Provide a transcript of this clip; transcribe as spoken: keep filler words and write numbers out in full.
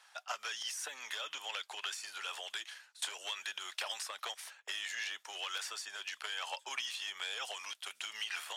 Abailli cinq gars devant la cour d'assises de la Vendée. Ce Rwandais de quarante-cinq ans est jugé pour l'assassinat du père Olivier Maire en août deux mille vingt.